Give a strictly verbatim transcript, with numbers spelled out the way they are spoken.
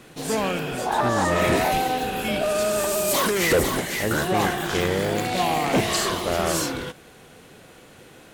I think, yeah, it's about